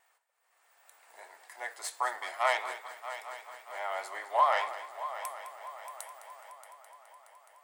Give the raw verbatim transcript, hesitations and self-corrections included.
and connect the spring behind it. Now as we wind,